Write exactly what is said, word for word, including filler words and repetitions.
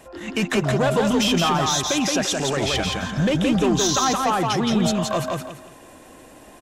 It could revolutionize space exploration, making those sci-fi dreams of